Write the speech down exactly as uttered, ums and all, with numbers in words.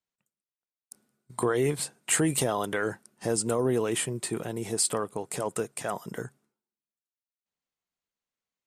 Graves' tree calendar has no relation to any historical Celtic calendar.